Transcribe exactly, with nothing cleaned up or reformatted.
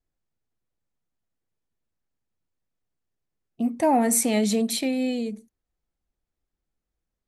Então, assim, a gente